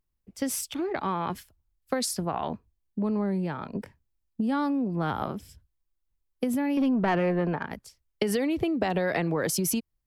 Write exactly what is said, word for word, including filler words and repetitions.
to start off, first of all, when we're young, young love, is there anything better than that? Is there anything better and worse? You see,